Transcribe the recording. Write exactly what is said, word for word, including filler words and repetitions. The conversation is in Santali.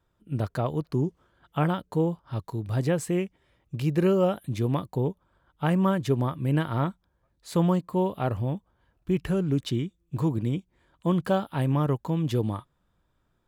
ᱫᱟᱠᱟ ᱩᱛᱩ, ᱟᱲᱟᱜ ᱠᱚ, ᱦᱟᱠᱩ ᱵᱷᱟᱡᱟ ᱥᱮ ᱜᱤᱫᱽᱨᱟᱹ ᱟᱜ ᱡᱚᱢᱟᱜ ᱠᱚ ᱟᱭᱢᱟ ᱡᱚᱢᱟᱜ ᱢᱮᱱᱟᱜᱼᱟ ᱥᱚᱢᱚᱭ ᱠᱚ ᱟᱨᱦᱚᱸ ᱯᱤᱴᱷᱟᱹ ᱞᱩᱪᱤ ᱜᱷᱩᱜᱽᱱᱤ ᱚᱱᱠᱟ ᱟᱭᱢᱟ ᱨᱚᱠᱚᱢ ᱡᱚᱢᱟᱜ᱾